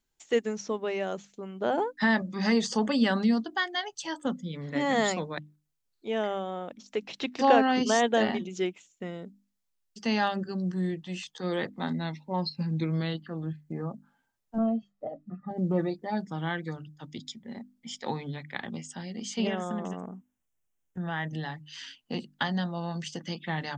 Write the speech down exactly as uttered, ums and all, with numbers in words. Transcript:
istedin sobayı aslında. Ha, bu- hayır, soba yanıyordu. Ben de hani kağıt atayım dedim He, sobaya. ya işte küçüklük Sonra aklı nereden işte bileceksin? işte yangın büyüdü, işte öğretmenler falan söndürmeye çalışıyor. Ha, işte hani bebekler zarar gördü tabii ki de. İşte oyuncaklar vesaire. İşte yarısını bize Ya. verdiler. Ya, annem babam işte tekrar